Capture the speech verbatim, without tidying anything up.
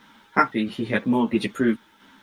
Happy he had mortgage approved.